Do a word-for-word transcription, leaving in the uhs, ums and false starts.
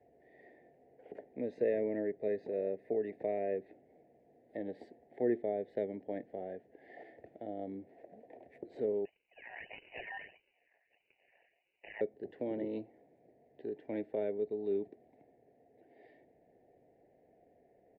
I'm going to say I want to replace a forty-five and a forty-five seven point five. Um, so took the twenty to the twenty-five with a loop.